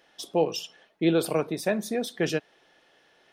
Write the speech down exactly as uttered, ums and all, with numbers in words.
les pors i les reticències que generen.